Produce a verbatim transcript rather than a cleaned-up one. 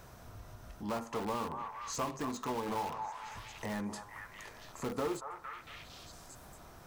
left alone. Something's going on. And for those